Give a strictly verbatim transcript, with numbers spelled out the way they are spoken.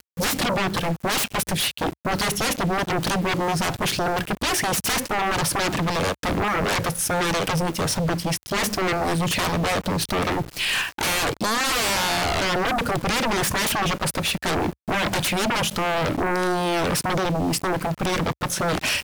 Дистрибьюторы, наши поставщики. Ну, то есть, если бы мы там три года назад вышли на маркетплейс, естественно, мы рассматривали это, ну, этот сценарий развития событий, естественно, мы изучали бы эту историю. И мы бы конкурировали с нашими же поставщиками. Ну, очевидно, что не смогли бы с ними конкурировать по цене.